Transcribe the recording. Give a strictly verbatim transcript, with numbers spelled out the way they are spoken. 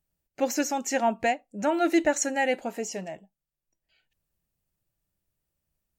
pour se sentir en paix dans nos vies personnelles et professionnelles.